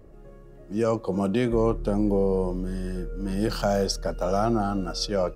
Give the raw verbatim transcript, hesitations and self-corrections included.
Yo, como digo, tengo mi, mi hija es catalana, nació aquí.